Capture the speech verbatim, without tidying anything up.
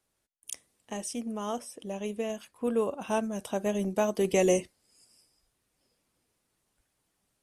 À Sidmouth, la rivière coule au Ham à travers une barre de galets.